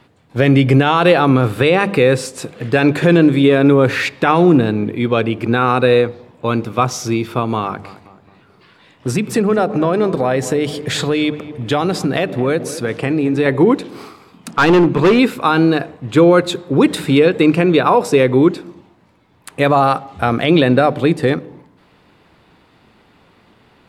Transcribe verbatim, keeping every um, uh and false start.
Wenn die Gnade am Werk ist, dann können wir nur staunen über die Gnade und was sie vermag. siebzehnhundertneununddreißig schrieb Jonathan Edwards, wir kennen ihn sehr gut, einen Brief an George Whitefield, den kennen wir auch sehr gut. Er war ähm, Engländer, Brite.